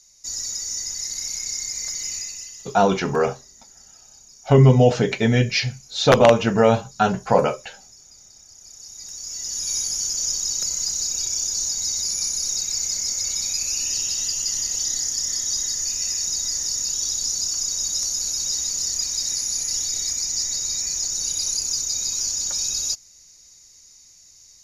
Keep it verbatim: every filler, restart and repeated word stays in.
Algebra: homomorphic image, subalgebra, and product.